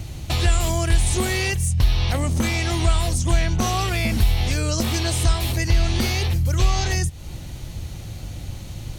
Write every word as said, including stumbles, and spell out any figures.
Down the streets, everything around scream boring. You're looking at something you need, but what is